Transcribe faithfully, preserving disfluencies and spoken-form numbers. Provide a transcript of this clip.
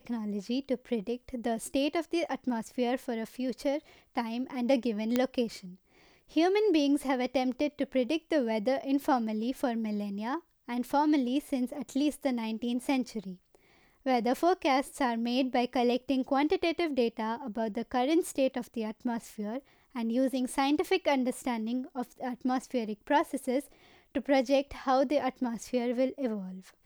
technology to predict the state of the atmosphere for a future time and a given location. Human beings have attempted to predict the weather informally for millennia and formally since at least the nineteenth century. Weather forecasts are made by collecting quantitative data about the current state of the atmosphere and using scientific understanding of the atmospheric processes to project how the atmosphere will evolve.